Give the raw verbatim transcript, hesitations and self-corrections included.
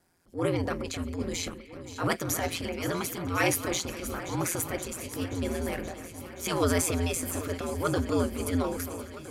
Уровень добычи в будущем. Об этом сообщили «Ведомостям» два источника, знакомых со статистикой Минэнерго. Всего за семь месяцев этого года было введено в эксплуатацию